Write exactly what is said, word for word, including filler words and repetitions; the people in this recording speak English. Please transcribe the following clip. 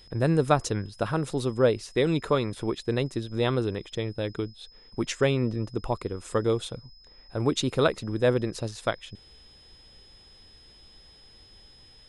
And then the vatims, the handfuls of reis, the only coins for which the natives of the Amazon exchanged their goods, which rained into the pocket of Fragoso, and which he collected with evident satisfaction.